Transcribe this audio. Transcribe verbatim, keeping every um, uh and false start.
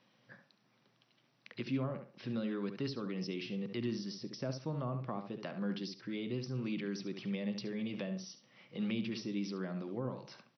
If you aren't familiar with this organization, it is a successful nonprofit that merges creatives and leaders with humanitarian events in major cities around the world.